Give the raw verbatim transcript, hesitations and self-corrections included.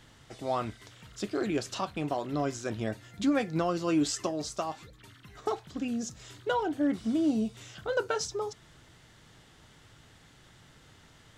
One. Security is talking about noises in here. Did you make noise while you stole stuff? Oh, please. No one heard me. I'm the best mouse.